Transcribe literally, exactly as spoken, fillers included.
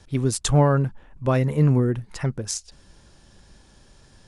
He was torn by an inward tempest.